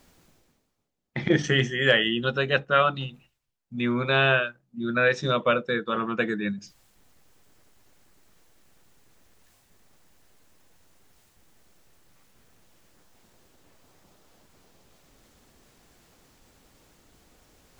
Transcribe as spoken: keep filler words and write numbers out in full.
Sí, sí, de ahí no te has gastado ni, ni una, ni una décima parte de toda la plata que tienes.